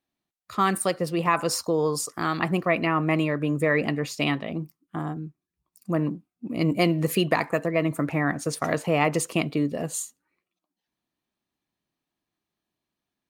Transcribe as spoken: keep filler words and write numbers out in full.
conflict as we have with schools, um, I think right now many are being very understanding um, when and, and the feedback that they're getting from parents as far as, hey, I just can't do this.